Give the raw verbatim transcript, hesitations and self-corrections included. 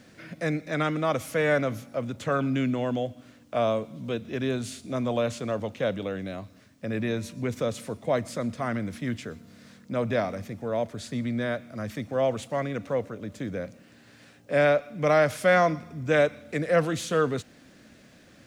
And, and I'm not a fan of, of the term new normal, uh, but it is nonetheless in our vocabulary now. And it is with us for quite some time in the future. No doubt. I think we're all perceiving that, and I think we're all responding appropriately to that. Uh, but I have found that in every service,